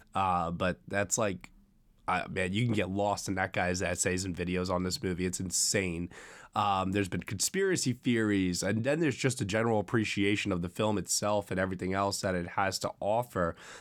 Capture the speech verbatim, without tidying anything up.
Uh, but that's like, uh, man, you can get lost in that guy's essays and videos on this movie. It's insane. Um, there's been conspiracy theories, and then there's just a general appreciation of the film itself and everything else that it has to offer.